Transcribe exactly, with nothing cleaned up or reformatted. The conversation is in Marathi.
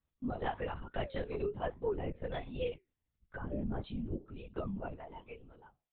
मला ग्राहकाच्या विरोधात बोलायचं नाहीये, कारण माझी नोकरी गमवायला लागेल मला.